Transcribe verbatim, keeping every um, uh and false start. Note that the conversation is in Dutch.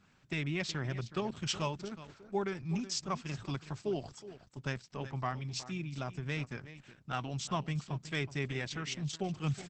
T B S'er hebben doodgeschoten, worden niet strafrechtelijk vervolgd. Dat heeft het Openbaar Ministerie laten weten. Na de ontsnapping van twee T B S'ers ontstond er een